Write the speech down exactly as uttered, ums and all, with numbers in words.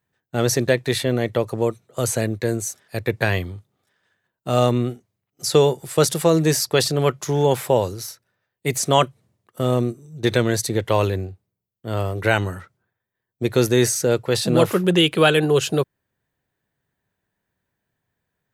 I'm a syntactician. I talk about a sentence at a time. Um, so first of all, this question about true or false, it's not um, deterministic at all in uh, grammar, because this uh, question what of... What would be the equivalent notion of